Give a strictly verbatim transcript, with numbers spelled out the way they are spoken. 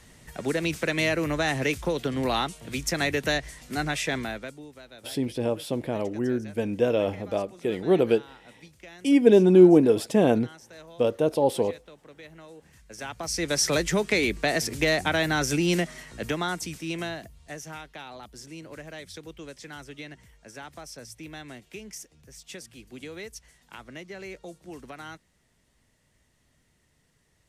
a bude mít premiéru nové hry Code nula. Více najdete na našem webu. Seems to have some kind of weird vendetta about getting rid of it, even in the new Windows ten, but that's also zápasy ve sledge hokeji. P S G Arena Zlín, domácí tým S H K Lab Zlín odehraje v sobotu ve třináct hodin zápas s týmem Kings z Českých Budějovic a v neděli o půl dvanáct